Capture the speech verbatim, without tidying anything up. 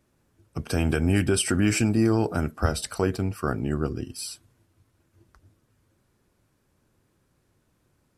Obtained a new distribution deal and pressed Clayton for a new release.